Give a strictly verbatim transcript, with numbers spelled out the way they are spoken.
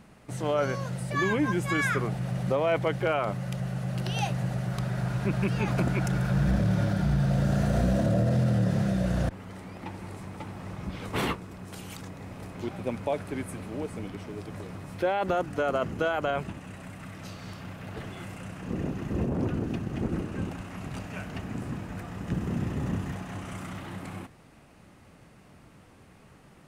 С вами. Ну выйди с той стороны. Давай, пока. Какой-то там пак тридцать восемь или что-то такое. Да-да-да-да-да-да.